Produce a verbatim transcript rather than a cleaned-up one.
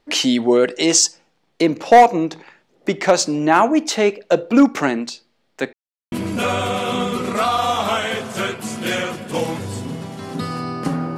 keyword is important because now we take a blueprint. The